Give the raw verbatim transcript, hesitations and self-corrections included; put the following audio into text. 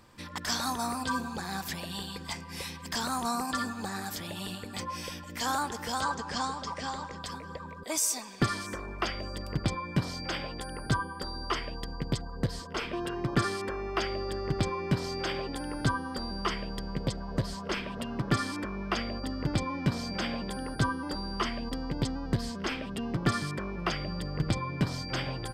I call on you, my friend. I call on you, my friend. I call, I call, I call, I call, I call. Listen.